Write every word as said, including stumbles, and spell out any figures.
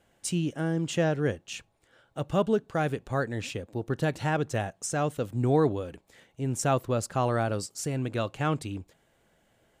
T, I'm Chad Rich. A public-private partnership will protect habitat south of Norwood in southwest Colorado's San Miguel County